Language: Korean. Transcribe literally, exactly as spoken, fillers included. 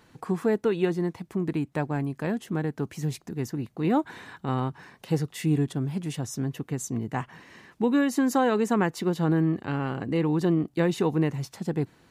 그 후에 또 이어지는 태풍들이 있다고 하니까요. 주말에 또 비 소식도 계속 있고요. 어, 계속 주의를 좀 해주셨으면 좋겠습니다. 목요일 순서 여기서 마치고 저는 어, 내일 오전 열 시 오 분에 다시 찾아뵙고